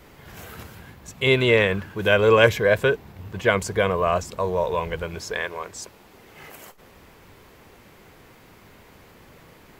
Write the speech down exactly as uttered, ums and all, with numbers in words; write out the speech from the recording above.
In the end, with that little extra effort, the jumps are going to last a lot longer than the sand ones.